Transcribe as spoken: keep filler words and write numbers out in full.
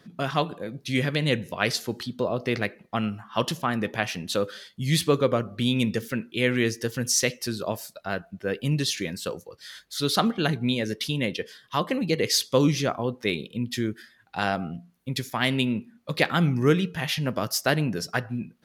uh, how uh, do you have any advice for people out there, like on how to find their passion? So you spoke about being in different areas, different sectors of uh, the industry and so forth. So somebody like me as a teenager, how can we get exposure out there into um, into finding, okay, I'm really passionate about studying this. I